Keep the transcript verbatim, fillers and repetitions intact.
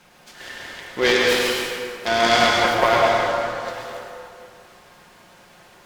which uh,